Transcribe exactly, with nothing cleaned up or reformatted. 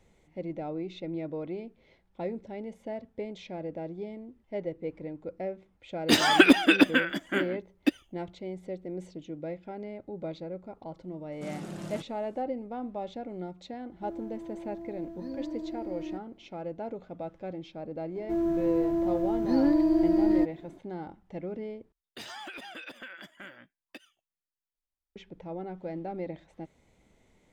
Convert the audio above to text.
Herî Şemyaborî qayûm tayîne ser pênc şaredariyên H D P kirin ku ev şaredariyên Sêrt, navçeyên Sêrtê Misr û Bayxanê û bajaroka Altınovayê ye. Ev şaredarên van bajar û navçeyan hatin desteserkirin û piştî çar rojan şaredar û xebatkarên şaredariyê bi tawana endamê rêxistina terorê bi tawana ku endamê rêxistina